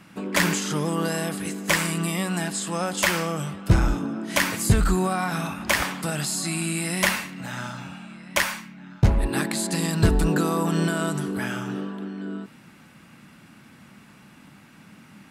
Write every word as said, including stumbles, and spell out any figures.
Control everything, and that's what you're about. It took a while, but I see it now. And I can stand up and go another round.